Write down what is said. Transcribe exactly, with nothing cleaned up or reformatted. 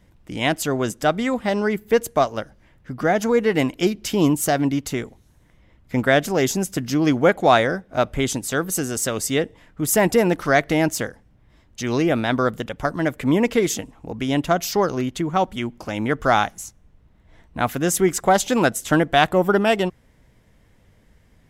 The answer was W. Henry Fitzbutler, who graduated in eighteen seventy-two. Congratulations to Julie Wickwire, a patient services associate, who sent in the correct answer. Julie, a member of the Department of Communication, will be in touch shortly to help you claim your prize. Now for this week's question, let's turn it back over to Megan.